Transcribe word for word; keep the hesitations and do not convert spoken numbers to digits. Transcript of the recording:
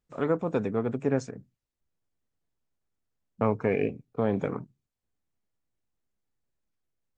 Algo hipotético que tú quieres hacer. Ok, cuéntame.